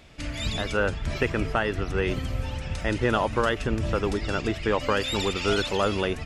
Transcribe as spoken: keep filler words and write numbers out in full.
as a second phase of the antenna operation so that we can at least be operational with a vertical only